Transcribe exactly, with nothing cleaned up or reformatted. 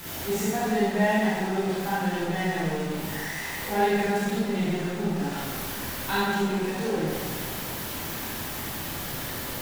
E se fate del bene a coloro che fanno del bene a voi, quale gratitudine vi procura? Anche i peccatori.